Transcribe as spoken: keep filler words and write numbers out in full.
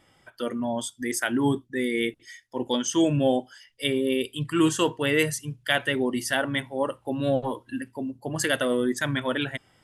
trastornos de salud de, por consumo, eh, incluso puedes categorizar mejor cómo, cómo, cómo se categorizan mejor en las